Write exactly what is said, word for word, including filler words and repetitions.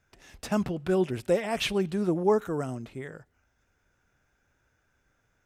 temple builders. They actually do the work around here.